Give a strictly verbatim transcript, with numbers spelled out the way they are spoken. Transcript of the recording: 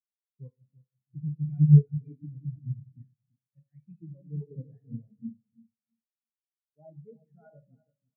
Because the guy goes, I hate you, but you have no fear. I think there's a little bit of that going on. Well, I did try to